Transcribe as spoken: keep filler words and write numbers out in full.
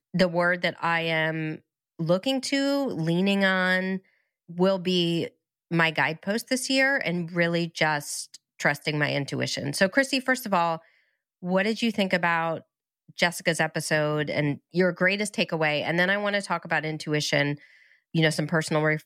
the word that I am looking to, leaning on, will be my guidepost this year, and really just trusting my intuition. So, Christy, first of all, what did you think about Jessica's episode and your greatest takeaway? And then I want to talk about intuition, you know, some personal re-